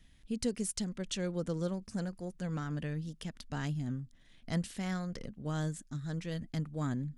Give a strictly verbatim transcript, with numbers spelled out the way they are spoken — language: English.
He took his temperature with a little clinical thermometer he kept by him and found it was one hundred one.